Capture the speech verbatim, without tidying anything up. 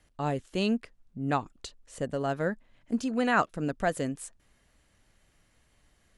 "I think not," said the lover, and he went out from the presence.